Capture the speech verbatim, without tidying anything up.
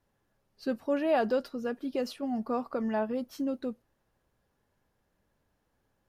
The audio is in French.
Ce projet a d'autres applications encore comme la rétinotopie.